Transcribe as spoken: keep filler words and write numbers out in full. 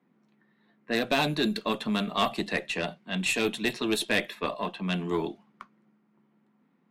They abandoned Ottoman architecture and showed little respect for Ottoman rule.